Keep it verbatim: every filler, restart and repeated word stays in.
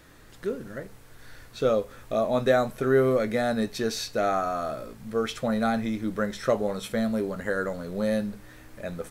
It's good, right? So uh, on down through, again, it just, uh, verse twenty-nine, he who brings trouble on his family will inherit only wind, and the